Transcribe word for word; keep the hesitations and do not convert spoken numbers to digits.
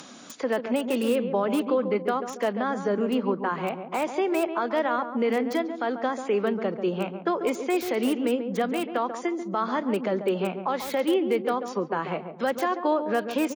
रखने के लिए बॉडी को डिटॉक्स करना जरूरी होता है। ऐसे में अगर आप निरंजन फल का सेवन करते हैं तो इससे शरीर में जमे टॉक्सिन्स बाहर निकलते हैं और शरीर डिटॉक्स होता है। त्वचा को रखें